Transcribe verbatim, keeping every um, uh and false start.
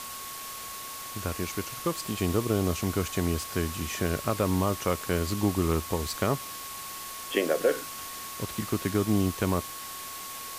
Dariusz Wieczorkowski, dzień dobry. Naszym gościem jest dziś Adam Malczak z Google Polska. Dzień dobry. Od kilku tygodni temat